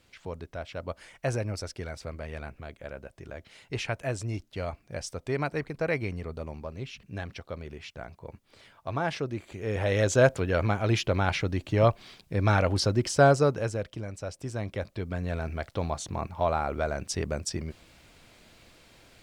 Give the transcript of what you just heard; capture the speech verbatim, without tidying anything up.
fordításába. ezernyolcszázkilencvenben jelent meg eredetileg. És hát ez nyitja ezt a témát, egyébként a regényirodalomban is, nem csak a mi listánkon. A második helyezett, vagy a lista másodikja már a huszadik század, ezerkilencszáztizenkettőben jelent meg Thomas Mann Halál Velencében című